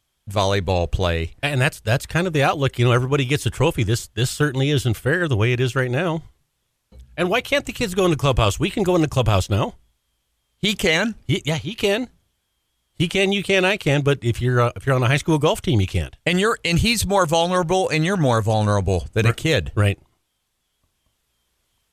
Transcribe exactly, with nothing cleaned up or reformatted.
volleyball play. And that's that's kind of the outlook. You know, everybody gets a trophy. This this certainly isn't fair the way it is right now. And why can't the kids go in the clubhouse? We can go in the clubhouse now. He can. He, yeah, he can. He can, you can, I can. But if you're uh, if you're on a high school golf team, you can't. And you're and he's more vulnerable, and you're more vulnerable than right. a kid. Right.